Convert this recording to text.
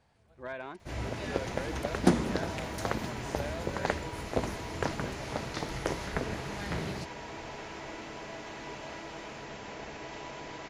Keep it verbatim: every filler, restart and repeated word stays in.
Right on.